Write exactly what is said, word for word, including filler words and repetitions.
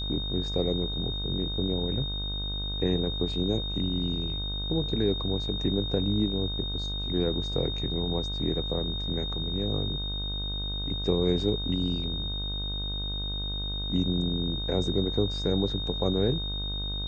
y pues está hablando como con mi, con mi abuela en la cocina y como que le dio como sentimentalismo, que pues que le hubiera gustado que mi mamá estuviera para mi primera comunión y todo eso. Y, y haz de cuenta que nosotros tenemos un Papá Noel